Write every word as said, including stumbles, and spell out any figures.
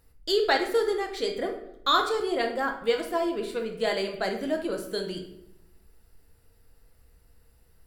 ఈ పరిశోధనా క్షేత్రం ఆచార్య రంగా వ్యవసాయ విశ్వవిద్యాలయం పరిధిలోకి వస్తుంది.